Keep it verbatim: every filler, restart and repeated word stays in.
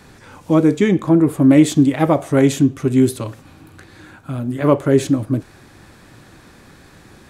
or that during control formation the evaporation produced, or uh, the evaporation of material